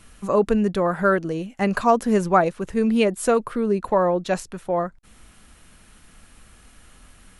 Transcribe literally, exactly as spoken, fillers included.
opened the door hurriedly and called to his wife with whom he had so cruelly quarrelled just before.